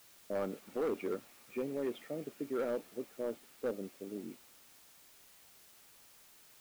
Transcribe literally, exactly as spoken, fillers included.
On Voyager, Janeway is trying to figure out what caused Seven to leave.